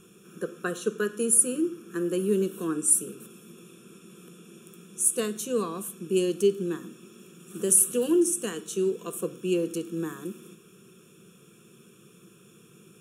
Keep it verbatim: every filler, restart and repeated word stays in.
the Pashupati seal and the unicorn seal. Statue of bearded man. The stone statue of a bearded man